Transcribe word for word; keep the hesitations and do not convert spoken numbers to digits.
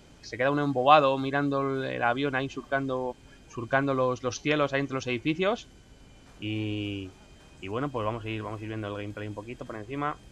Se queda uno embobado mirando el avión ahí surcando, surcando los, los cielos ahí entre los edificios. Y, y bueno, pues vamos a ir, vamos a ir viendo el gameplay un poquito por encima.